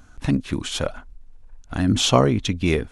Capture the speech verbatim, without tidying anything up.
Thank you, sir. I am sorry to give